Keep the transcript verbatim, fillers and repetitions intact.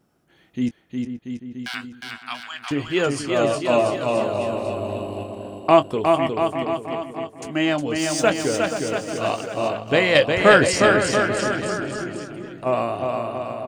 He he he he. To his uncle, uncle, man was such a bad person.